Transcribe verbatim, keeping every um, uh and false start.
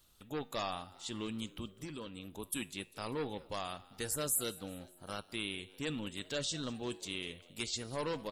Goka Shiloni to Diloni go to Jitalopa, Desaserdon, Rate, Tenuji Tashilamboche, Geshilhoroba.